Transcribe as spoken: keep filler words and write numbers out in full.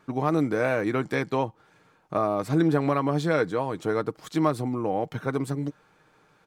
그리고 하는데 이럴 때 또 아, 살림 장만 한번 하셔야죠. 저희가 또 푸짐한 선물로 백화점 상품